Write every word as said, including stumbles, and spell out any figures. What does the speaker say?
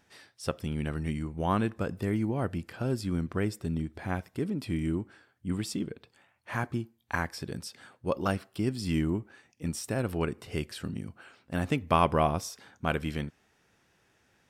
something you never knew you wanted, but there you are. Because you embrace the new path given to you, you receive it. Happy accidents, what life gives you instead of what it takes from you. And I think Bob Ross might have even